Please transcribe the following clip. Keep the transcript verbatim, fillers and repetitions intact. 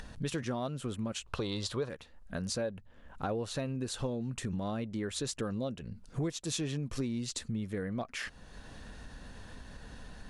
Mister Johns was much pleased with it, and said, "I will send this home to my dear sister in London," which decision pleased me very much.